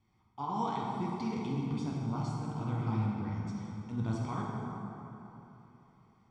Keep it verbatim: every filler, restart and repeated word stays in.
all at fifty to eighty percent less than other high-end brands. And the best part?